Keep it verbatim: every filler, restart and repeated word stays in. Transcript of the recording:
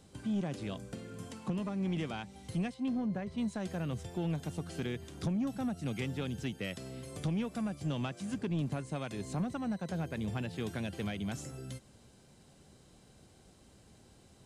P ラジオ。この番組では東日本大震災からの復興が加速する富岡町の現状について、富岡町のまちづくりに携わるさまざまな方々にお話を伺ってまいります。